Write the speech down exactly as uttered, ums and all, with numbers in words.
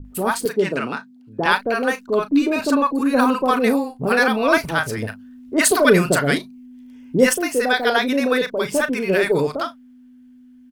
स्वास्थ्य केन्द्रमा डाक्टरलाई कति बेरसम्म कुरिरहनु पर्ने हो भनेर मलाई थाहा छैन। यस्तो पनि हुन्छ कहीँ? यस्तै सेवाका लागि नै मैले पैसा तिरिरहेको हो त?